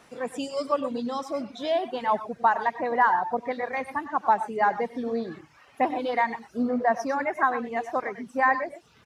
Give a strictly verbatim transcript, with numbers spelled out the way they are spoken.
residuos voluminosos lleguen a ocupar la quebrada porque le restan capacidad de fluir. Se generan inundaciones, avenidas torrenciales